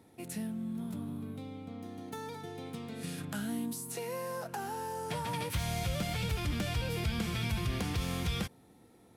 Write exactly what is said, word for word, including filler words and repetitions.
I'm still alive.